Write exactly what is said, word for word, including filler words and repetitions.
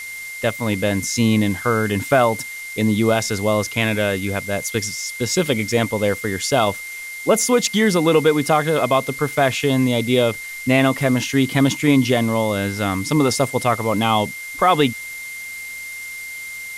definitely been seen and heard and felt in the U S as well as Canada. You have that spe- specific example there for yourself. Let's switch gears a little bit. We talked about the profession, the idea of nanochemistry, chemistry in general, as um, some of the stuff we'll talk about now probably